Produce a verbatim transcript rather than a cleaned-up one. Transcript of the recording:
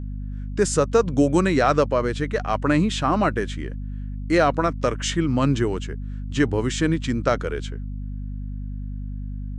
તે સતત ગોગોને યાદ અપાવે છે કે આપણે અહીં શા માટે છીએ. એ આપણા તર્કશીલ મન જેવો છે, જે ભવિષ્યની ચિંતા કરે છે.